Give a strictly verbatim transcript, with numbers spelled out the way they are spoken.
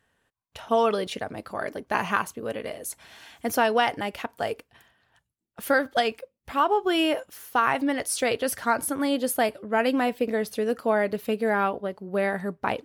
totally chewed on my cord. Like, that has to be what it is. And so I went and I kept like, for like probably five minutes straight, just constantly just like running my fingers through the cord to figure out like where her bite